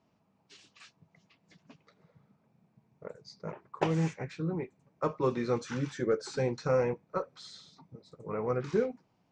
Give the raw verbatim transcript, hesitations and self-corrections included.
Alright, stop recording. Actually, let me upload these onto YouTube at the same time. Oops, that's not what I wanted to do.